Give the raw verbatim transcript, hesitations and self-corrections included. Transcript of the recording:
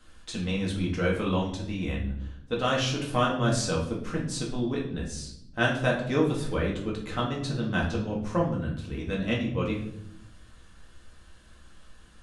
to me as we drove along to the inn, that I should find myself the principal witness, and that Gilverthwaite would come into the matter more prominently than anybody